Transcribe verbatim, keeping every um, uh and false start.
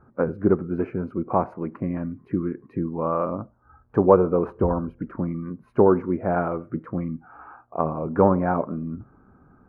as good of a position as we possibly can to to uh, to weather those storms between storage we have, between uh, going out and